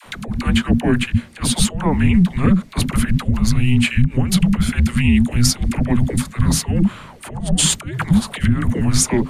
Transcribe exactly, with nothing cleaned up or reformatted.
Importante reporte de assessoramento, né, das prefeituras. A gente, antes do prefeito vir conhecer o trabalho da confederação, foram os técnicos que vieram conversar